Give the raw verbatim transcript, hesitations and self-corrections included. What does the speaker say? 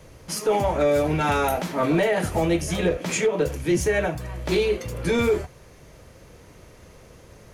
Euh, on a un maire en exil kurde, Veysel, et deux